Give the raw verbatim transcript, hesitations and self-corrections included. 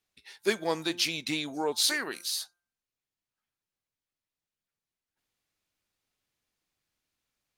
They won the G D World Series.